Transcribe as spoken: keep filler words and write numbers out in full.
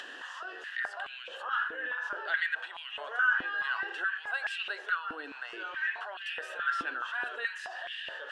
is going for, I mean, the people are going through, you know, terrible things, so they go and they protest in the center of Athens.